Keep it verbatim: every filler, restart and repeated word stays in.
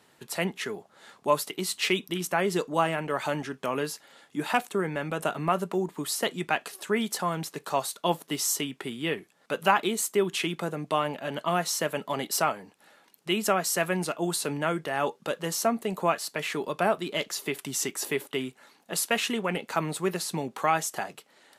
potential. Whilst it is cheap these days at way under one hundred dollars, you have to remember that a motherboard will set you back three times the cost of this C P U, but that is still cheaper than buying an i seven on its own. These i sevens are awesome, no doubt, but there's something quite special about the X fifty-six fifty, especially when it comes with a small price tag.